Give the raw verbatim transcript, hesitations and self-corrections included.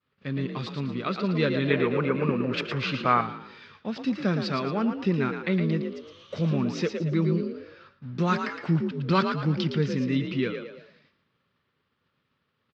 Any Aston Villa, Aston Villa, they need one of most Toshipa. Oftentimes, one thing I yet common say Ubemu black black goalkeepers in the E P L.